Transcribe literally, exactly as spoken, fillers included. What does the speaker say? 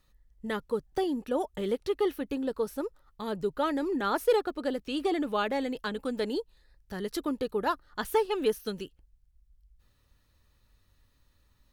నా కొత్త ఇంట్లో ఎలక్ట్రికల్ ఫిట్టింగ్ల కోసం ఆ దుకాణం నాసిరకపు గల తీగలను వాడాలని అనుకుందని తలచుకుంటే కూడా అసహ్యం వేస్తుంది.